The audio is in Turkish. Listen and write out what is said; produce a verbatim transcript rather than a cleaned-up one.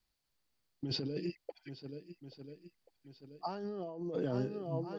Mesela ilk mesela ilk mesela ilk mesela aynen Allah yani aynen Allah